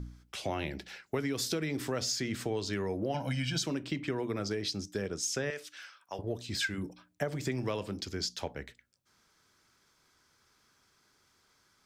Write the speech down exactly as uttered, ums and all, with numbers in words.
client. Whether you're studying for S C four oh one or you just want to keep your organization's data safe, I'll walk you through everything relevant to this topic.